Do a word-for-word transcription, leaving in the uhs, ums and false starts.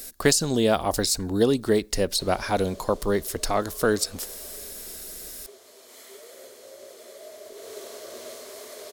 Chris and Leah offer some really great tips about how to incorporate photographers and